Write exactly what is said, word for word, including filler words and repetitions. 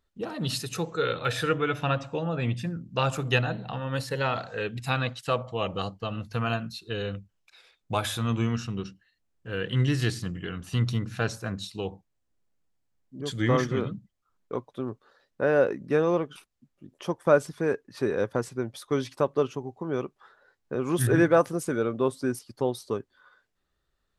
Yani işte çok e, aşırı böyle fanatik olmadığım için daha çok genel, ama mesela e, bir tane kitap vardı, hatta muhtemelen e, başlığını duymuşsundur. E, İngilizcesini biliyorum. Thinking Fast and Slow. Hiç Yok, daha duymuş önce muydun? yoktu. Yani genel olarak çok felsefe şey e, felsefe psikoloji kitapları çok okumuyorum. Yani Hı Rus hı. edebiyatını seviyorum. Dostoyevski, Tolstoy.